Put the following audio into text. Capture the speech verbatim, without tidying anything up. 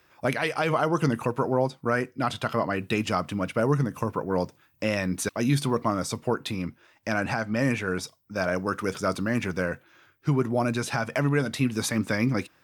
Like I, I I work in the corporate world, right? Not to talk about my day job too much, but I work in the corporate world. And I used to work on a support team, and I'd have managers that I worked with because I was a manager there who would want to just have everybody on the team do the same thing. Like